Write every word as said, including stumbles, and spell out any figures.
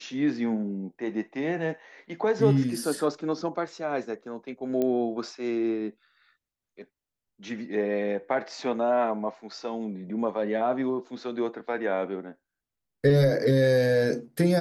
X e um T D T, né? E quais outros que são, Isso. são as que não são parciais, né? Que não tem como você é, particionar uma função de uma variável ou função de outra variável, né? É, é, tem a,